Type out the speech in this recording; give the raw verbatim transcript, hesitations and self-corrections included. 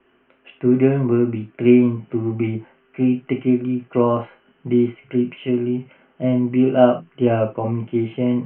Students will be trained to be critically cross descriptively and build up their communication